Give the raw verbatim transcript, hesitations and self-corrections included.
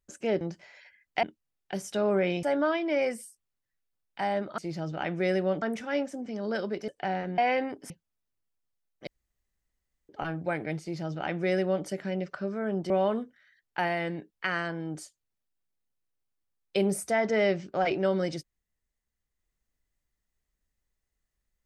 That's good. Um, a story. So mine is um details, but I really want. I'm trying something a little bit. Um, um, I won't go into details, but I really want to kind of cover and do on, um, and instead of like normally just